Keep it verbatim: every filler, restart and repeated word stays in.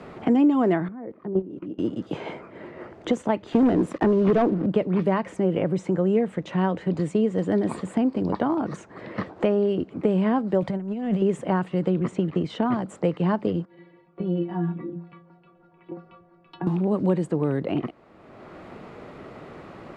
And they know in their heart, I mean, just like humans, I mean, you don't get revaccinated every single year for childhood diseases, and it's the same thing with dogs. They they have built-in immunities after they receive these shots. They have the, the um, what, what is the word?